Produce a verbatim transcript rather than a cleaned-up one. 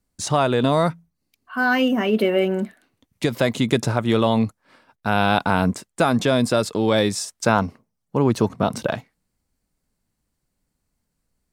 Hi, Leonora. Hi, how you doing? Good, thank you. Good to have you along. Uh, and Dan Jones, as always. Dan, what are we talking about today?